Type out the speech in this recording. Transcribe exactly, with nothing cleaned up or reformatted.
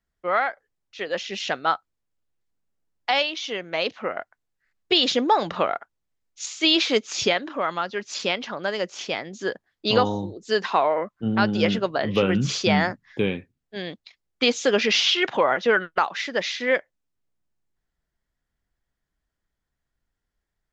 婆指的是什么 ？A 是媒婆 ，B 是孟婆 ，C 是钱婆吗？就是虔诚的那个虔字，一个虎字头，哦、然后底下是个文，嗯、是不是钱、嗯？对，嗯。第四个是师婆，就是老师的师。